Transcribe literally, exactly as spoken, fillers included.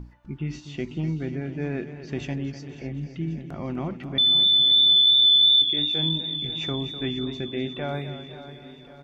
It is checking whether the session is empty or not. When it shows the user data.